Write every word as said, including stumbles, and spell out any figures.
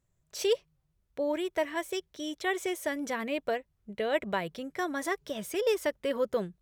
छी! पूरी तरह से कीचड़ से सन जाने पर डर्ट बाइकिंग का मजा कैसे ले सकते हो तुम?